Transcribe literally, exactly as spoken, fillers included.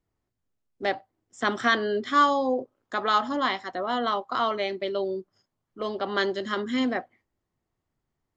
แบบสำคัญเท่ากับเราเท่าไรค่ะ แต่ว่าเราก็เอาแรงไปลง ลงกับมันจนทำให้แบบ